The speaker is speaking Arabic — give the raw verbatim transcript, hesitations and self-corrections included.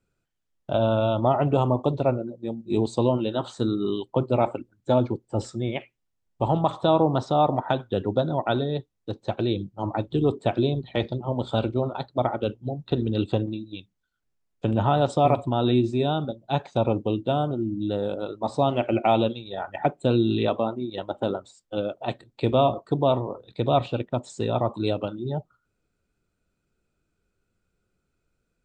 آه، ما عندهم القدرة أنهم يوصلون لنفس القدرة في الإنتاج والتصنيع. فهم اختاروا مسار محدد وبنوا عليه للتعليم، هم عدلوا التعليم بحيث أنهم يخرجون أكبر عدد ممكن من الفنيين. في النهاية صارت ماليزيا من أكثر البلدان ال- المصانع العالمية، يعني حتى اليابانية مثلا، آه، أك- كبار كبر كبار شركات السيارات اليابانية.